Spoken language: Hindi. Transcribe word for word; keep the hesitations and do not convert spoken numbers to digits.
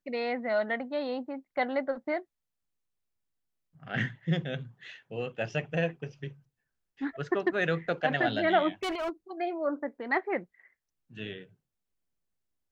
क्रेज है, और लड़कियां यही चीज कर ले तो फिर। वो कर सकता है कुछ भी, उसको कोई रोक टोक कर करने वाला सकते हैं ना, नहीं है। उसके लिए उसको नहीं बोल सकते ना फिर। जी।